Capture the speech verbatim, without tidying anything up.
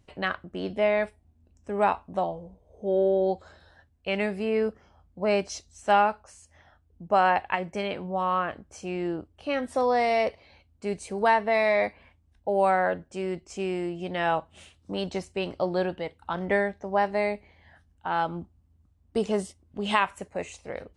not be there throughout the whole interview, which sucks, but I didn't want to cancel it due to weather or due to, you know, me just being a little bit under the weather, um, because we have to push through.